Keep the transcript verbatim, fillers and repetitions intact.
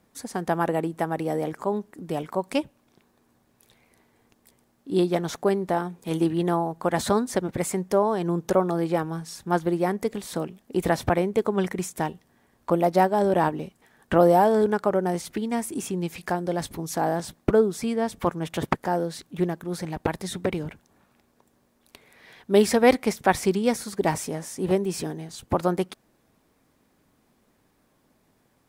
a Santa Margarita María de, Alcon, de Alcoque, y ella nos cuenta: el divino corazón se me presentó en un trono de llamas, más brillante que el sol y transparente como el cristal, con la llaga adorable, rodeado de una corona de espinas y significando las punzadas producidas por nuestros pecados y una cruz en la parte superior. Me hizo ver que esparciría sus gracias y bendiciones por donde